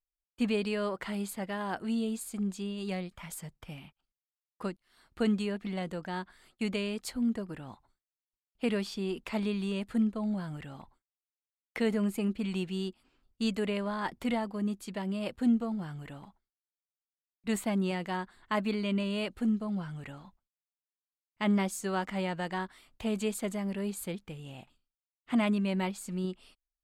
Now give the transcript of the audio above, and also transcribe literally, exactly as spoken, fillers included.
디베리오 가이사가 위에 있은 지 열다섯 해, 곧 본디오 빌라도가 유대의 총독으로, 헤롯이 갈릴리의 분봉왕으로, 그 동생 빌립이 이두레와 드라고니 지방의 분봉왕으로, 루사니아가 아빌레네의 분봉왕으로, 안나스와 가야바가 대제사장으로 있을 때에 하나님의 말씀이